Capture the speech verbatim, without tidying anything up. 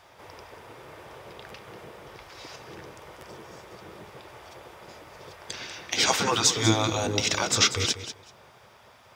Ich hoffe nur, dass wir äh, nicht allzu spät